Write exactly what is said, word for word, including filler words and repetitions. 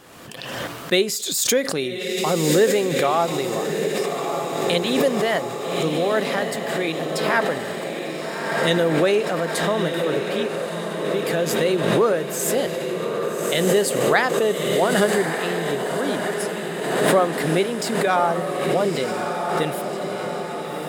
based strictly on living godly lives. And even then, the Lord had to create a tabernacle and a way of atonement for the people because they would sin. And this rapid one hundred eighty degrees from committing to God one day, then